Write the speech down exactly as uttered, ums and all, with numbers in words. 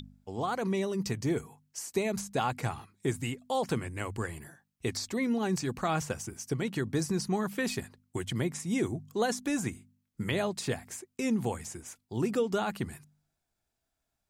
A lot of mailing to do. Stamps dot com is the ultimate no-brainer. It streamlines your processes to make your business more efficient, which makes you less busy. Mail checks, invoices, legal documents.